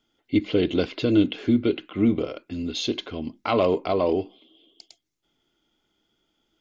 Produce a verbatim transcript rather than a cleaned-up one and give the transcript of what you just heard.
He played Lieutenant Hubert Gruber in the sitcom 'Allo 'Allo!